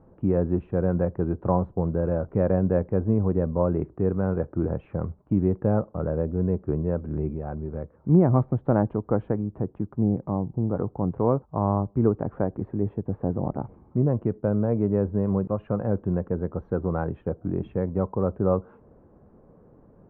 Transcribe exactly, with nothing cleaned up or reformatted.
kijelzéssel rendelkező transponderrel kell rendelkezni, hogy ebbe a légtérben repülhessen. Kivétel a levegőnél könnyebb légjárművek. Milyen hasznos tanácsokkal segíthetjük mi a Hungarocontrol a pilóták felkészülését a szezonra? Mindenképpen megjegyezném, hogy lassan eltűnnek ezek a szezonális repülések. Gyakorlatilag